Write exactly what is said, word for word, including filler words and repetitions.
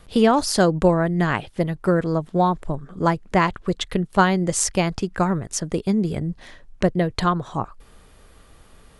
He also bore a knife in a girdle of wampum, like that which confined the scanty garments of the Indian, but no tomahawk.